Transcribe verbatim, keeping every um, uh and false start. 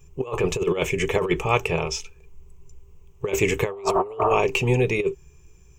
Welcome to the Refuge Recovery Podcast. Refuge Recovery is a worldwide community of